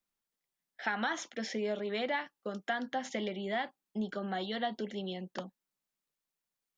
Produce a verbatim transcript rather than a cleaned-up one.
Jamás procedió Rivera con tanta celeridad ni con mayor aturdimiento.